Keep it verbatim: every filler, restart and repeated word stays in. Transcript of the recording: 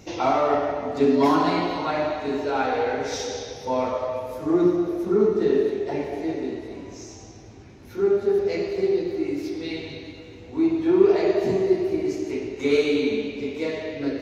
Our demonic-like desires for fruit, fruitive activities. Fruitive activities mean we do activities to gain, to get material.